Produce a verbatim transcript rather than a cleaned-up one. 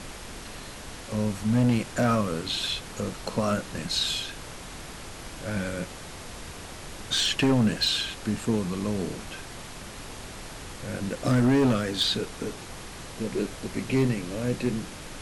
of many hours of quietness, uh, stillness before the Lord. And I realize that, that, that at the beginning I didn't